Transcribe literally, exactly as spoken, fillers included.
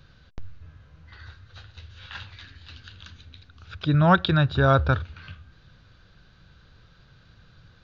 в кино кинотеатр